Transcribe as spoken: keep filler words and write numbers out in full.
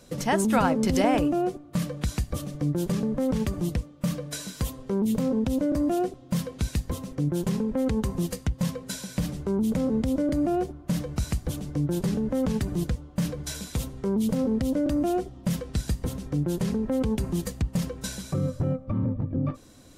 Test drive today.